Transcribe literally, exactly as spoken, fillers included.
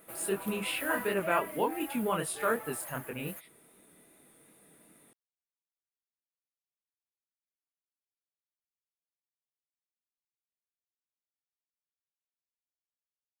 So can you share a bit about what made you want to start this company?